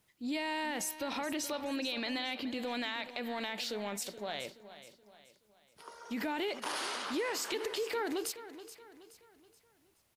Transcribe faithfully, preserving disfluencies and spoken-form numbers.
Yes, the hardest level in the game, and then I can do the one that everyone actually wants to play. You got it? Yes, get the key card. Let's